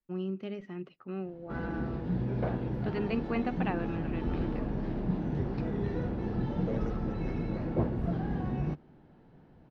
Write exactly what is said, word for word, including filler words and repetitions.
Muy interesante, es como, guau. Lo tendré en cuenta para vérmelo realmente. ¿De qué puedes recomendar?